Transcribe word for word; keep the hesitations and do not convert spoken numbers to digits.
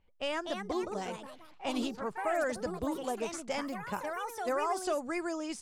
and the and bootleg, bootleg, and he prefers the bootleg extended cut. They're also, They're also re-released